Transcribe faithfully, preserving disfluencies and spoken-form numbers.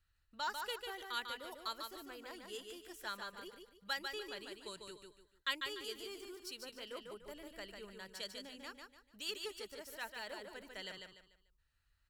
Basketball ఆటలో అవసరమైన ఏకైక సామగ్రి బంతి మరియు కోర్టు, అంటే ఎదురెదురు చివర్లలో బుట్టలను కలిగి ఉన్న చదునైన, దీర్ఘచతురస్రాకార ఉపరితలం.